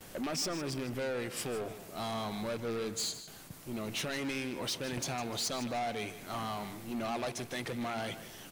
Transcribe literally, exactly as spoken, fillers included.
My summer has been very full, um, whether it's, you know, training or spending time with somebody. Um, you know, I like to think of my